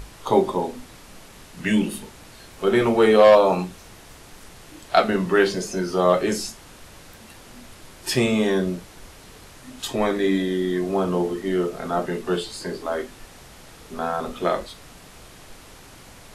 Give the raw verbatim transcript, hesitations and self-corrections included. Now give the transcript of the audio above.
Coco, beautiful. But anyway, um, I've been breasting since uh, it's ten twenty-one over here, and I've been breasting since like nine o'clock.